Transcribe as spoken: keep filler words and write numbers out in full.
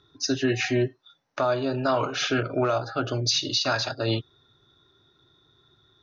自治区巴彦淖尔市乌拉特中旗下辖的一。